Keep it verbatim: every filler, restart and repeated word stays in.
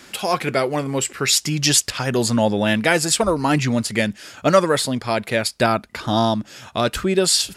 talking about one of the most prestigious titles in all the land. Guys, I just want to remind you once again, another wrestling podcast dot com. Uh, tweet us,